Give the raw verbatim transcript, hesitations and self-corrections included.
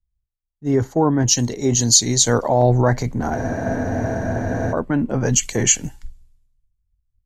The aforementioned agencies are all recognized by the Department of Education.